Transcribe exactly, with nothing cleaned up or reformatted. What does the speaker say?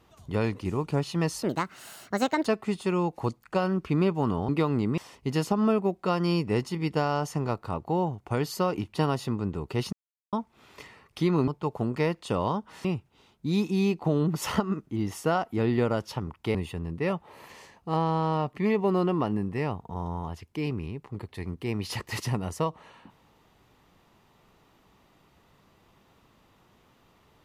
열기로 결심했습니다. 어제 깜짝 퀴즈로 곳간 비밀번호 은경님이 이제 선물 곳간이 내 집이다 생각하고 벌써 입장하신 분도 계시네요. 김음 또 공개했죠. 이이공삼일사 열려라 참깨 해주셨는데요. 아, 비밀번호는 맞는데요. 어, 아직 게임이 본격적인 게임이 시작되지 않아서